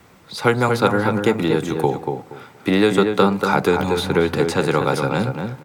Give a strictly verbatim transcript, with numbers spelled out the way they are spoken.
설명서를 함께 빌려주고 빌려줬던 가든 호수를 되찾으러 가서는